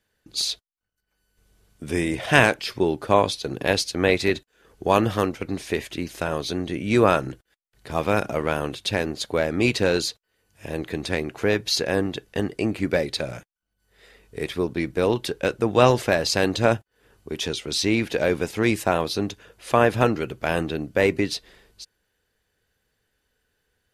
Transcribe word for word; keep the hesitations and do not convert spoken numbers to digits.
The hatch will cost an estimated one hundred fifty thousand yuan, cover around ten square meters, and contain cribs and an incubator. It will be built at the Welfare Center, which has received over three thousand five hundred abandoned babies